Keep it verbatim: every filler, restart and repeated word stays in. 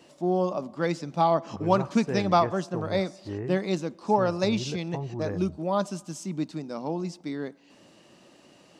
full of grace and power. One quick thing about verse number eight, there is a correlation that Luke wants us to see between the Holy Spirit